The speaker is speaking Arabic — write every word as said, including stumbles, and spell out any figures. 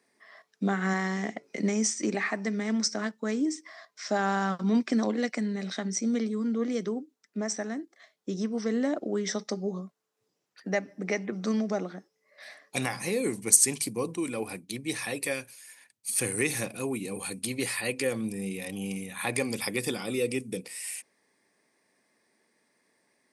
مع ناس إلى حد ما مستواها كويس. فممكن أقول لك إن الخمسين مليون دول يدوب مثلا يجيبوا فيلا ويشطبوها، ده بجد بدون مبالغة. انا عارف، بس انتي برضو لو هتجيبي حاجة فارهة قوي، او هتجيبي حاجة من يعني حاجة من الحاجات العالية جدا،